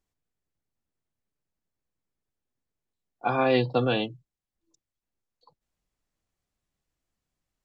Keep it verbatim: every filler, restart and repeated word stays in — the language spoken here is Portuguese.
Ah, eu também.